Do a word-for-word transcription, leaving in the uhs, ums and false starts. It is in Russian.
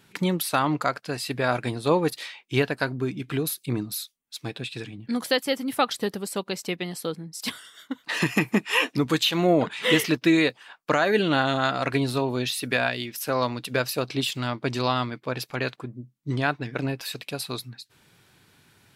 к ним сам как-то себя организовывать, и это как бы и плюс, и минус, с моей точки зрения. Ну, кстати, это не факт, что это высокая степень осознанности. Ну почему? Если ты правильно организовываешь себя, и в целом у тебя все отлично по делам и по распорядку дня, наверное, это все-таки осознанность.